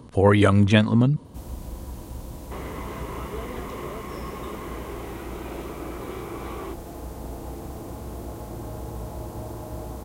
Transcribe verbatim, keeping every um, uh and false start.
Poor young gentleman.